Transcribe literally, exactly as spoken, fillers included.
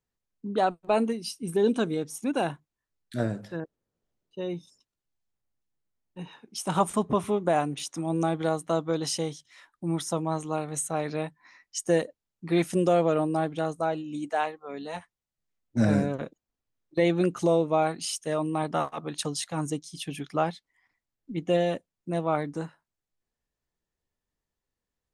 Ya ben de işte izledim tabii hepsini de. Evet. Ee, şey işte Hufflepuff'u beğenmiştim. Onlar biraz daha böyle şey umursamazlar vesaire. İşte Gryffindor var. Onlar biraz daha lider böyle. Evet. Ee, Ravenclaw var. İşte onlar daha böyle çalışkan, zeki çocuklar. Bir de ne vardı?